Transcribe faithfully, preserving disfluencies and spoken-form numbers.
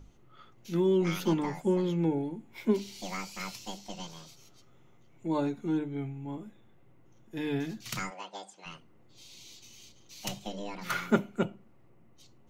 Ne oldu sana Kozmo? Sivas affetti beni. Vay garibim vay. Ee? Dalga geçme. Dökülüyorum ben.